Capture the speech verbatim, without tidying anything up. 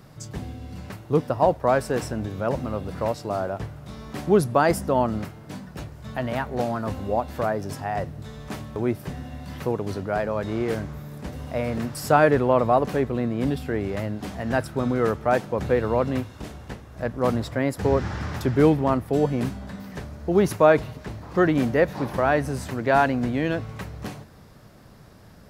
Look, the whole process and development of the crossloader was based on an outline of what Frasers had. We thought it was a great idea, and, and so did a lot of other people in the industry, and, and that's when we were approached by Peter Rodney at Rodney's Transport to build one for him. Well, we spoke pretty in depth with Frasers regarding the unit.